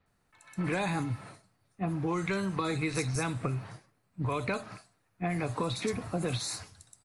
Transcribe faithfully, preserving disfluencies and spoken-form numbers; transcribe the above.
Graham, emboldened by his example, got up and accosted others.